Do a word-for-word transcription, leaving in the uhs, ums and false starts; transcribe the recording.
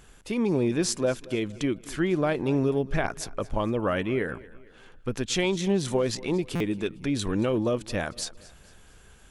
Teemingly, this left gave Duke three lightning little pats upon the right ear, but the change in his voice indicated that these were no love taps.